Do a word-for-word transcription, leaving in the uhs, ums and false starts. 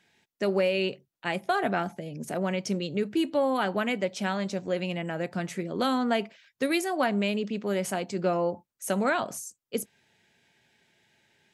the way I thought about things. I wanted to meet new people. I wanted the challenge of living in another country alone. Like the reason why many people decide to go somewhere else. It's